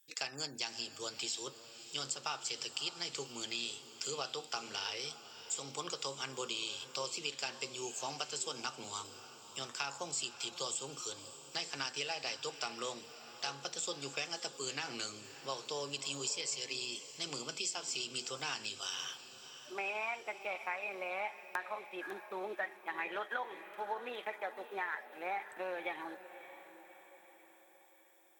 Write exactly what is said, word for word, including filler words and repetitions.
การเงินอย่างหีบด่วนที่สุดย้อนสภาพเศรษฐกิจในทุกมื้อนี้ถือว่าตกต่ำหลายส่งผลกระทบอันบ่ดีต่อชีวิตการเป็นอยู่ของประชาชนนักหน่วงย้อนค่าครองชีพที่ต่อสูงขึ้นในขณะที่รายได้ตกต่ำลงตามประชาชนอยู่แขวงอัตตปือนางหนึ่งเว้าต่อวิทยุเสียเสรีในมื้อวันที่ยี่สิบสี่มิถุนายนนี้ว่าแม่นก็แก้ไขแหละค่าครองชีพมันสูงก็อยากให้ลดลงผู้บ่มีเขาเจ้าทุกข์ยากแหละเอออย่าง